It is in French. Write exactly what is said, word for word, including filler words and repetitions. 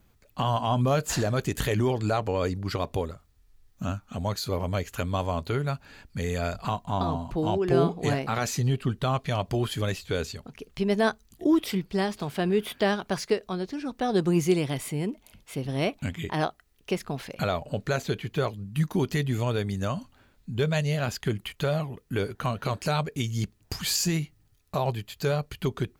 En, en motte, si la motte est très lourde, l'arbre, il ne bougera pas, là. Hein? À moins que ce soit vraiment extrêmement venteux, là. Mais euh, en, en, en pot, en pot là, et ouais. enraciné tout le temps, puis en pot, suivant la situation. OK. Puis maintenant, où tu le places, ton fameux tuteur? Parce qu'on a toujours peur de briser les racines, c'est vrai. Okay. Alors, qu'est-ce qu'on fait? Alors, on place le tuteur du côté du vent dominant, de manière à ce que le tuteur, le, quand, quand l'arbre il est poussé hors du tuteur, plutôt que de